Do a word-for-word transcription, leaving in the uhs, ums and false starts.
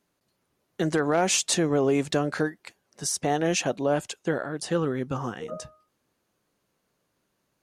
In their rush to relieve Dunkirk, the Spanish had left their artillery behind.